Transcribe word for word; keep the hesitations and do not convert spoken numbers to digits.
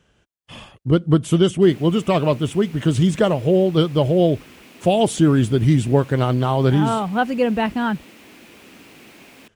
But but so this week, we'll just talk about this week because he's got a whole the, the whole fall series that he's working on now. That he's oh, we'll have to get him back on.